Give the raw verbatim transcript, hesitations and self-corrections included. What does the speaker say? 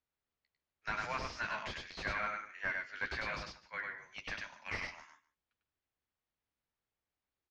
Na własne oczy widziałem, jak wyleciała z pokoju niczym oparzona.